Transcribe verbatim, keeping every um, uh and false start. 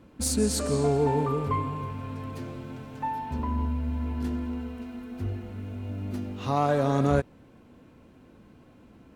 Francisco. High on a